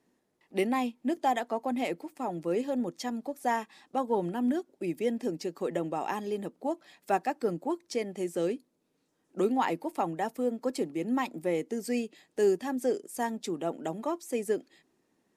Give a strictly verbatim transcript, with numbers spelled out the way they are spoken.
Đến nay, nước ta đã có quan hệ quốc phòng với hơn một trăm quốc gia, bao gồm năm nước Ủy viên Thường trực Hội đồng Bảo an Liên Hợp Quốc và các cường quốc trên thế giới. Đối ngoại quốc phòng đa phương có chuyển biến mạnh về tư duy, từ tham dự sang chủ động đóng góp xây dựng,